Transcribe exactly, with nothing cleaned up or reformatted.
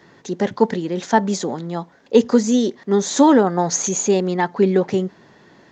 per coprire il fabbisogno, e così non solo non si semina quello che